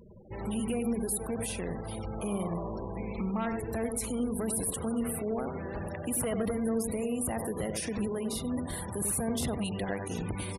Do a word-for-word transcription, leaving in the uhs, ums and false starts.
He gave me the scripture in Mark thirteen, verses twenty-four. He said, but in those days after that tribulation, the sun shall be darkened,